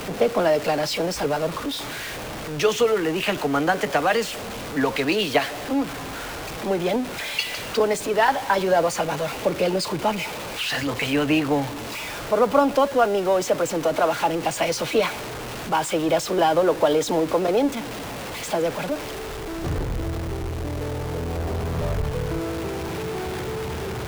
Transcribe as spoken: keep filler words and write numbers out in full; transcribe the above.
Con la declaración de Salvador Cruz. Yo solo le dije al comandante Tavares lo que vi y ya. Mm, muy bien. Tu honestidad ha ayudado a Salvador, porque él no es culpable. Pues es lo que yo digo. Por lo pronto, tu amigo hoy se presentó a trabajar en casa de Sofía. Va a seguir a su lado, lo cual es muy conveniente. ¿Estás de acuerdo?